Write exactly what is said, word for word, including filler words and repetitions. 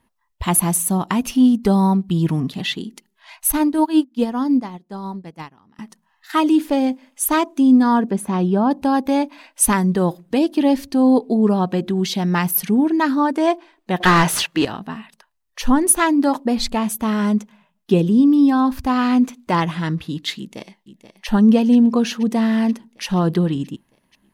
پس از ساعتی دام بیرون کشید. صندوقی گران در دام به در آمد. خلیفه صد دینار به صیاد داده، صندوق بگرفت و او را به دوش مسرور نهاده به قصر بیاورد. چون صندوق بشکستند، گلیمی یافتند در هم پیچیده. چون گلیم گشودند، چادری دید.